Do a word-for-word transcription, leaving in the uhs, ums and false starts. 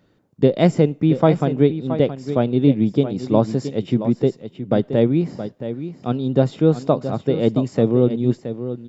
The S and P five hundred index finally regained its losses attributed by tariffs on industrial stocks after adding several news